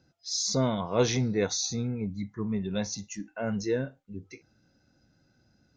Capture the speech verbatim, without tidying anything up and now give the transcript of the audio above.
Sant Rajinder Singh est diplômé de l'Institut indien de technologie.